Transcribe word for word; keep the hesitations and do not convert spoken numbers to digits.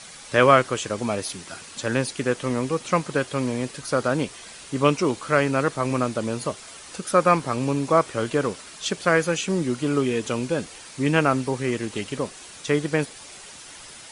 대화할 것이라고 말했습니다. 젤렌스키 대통령도 트럼프 대통령의 특사단이 이번 주 우크라이나를 방문한다면서 특사단 방문과 별개로 십사에서 십육일로 예정된 뮌헨 안보회의를 계기로 제이디 벤스